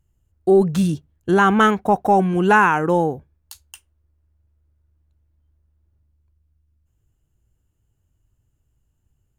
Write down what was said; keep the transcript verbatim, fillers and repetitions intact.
Ògì la máa ń kọ́kọ́ mu láàárọ̀.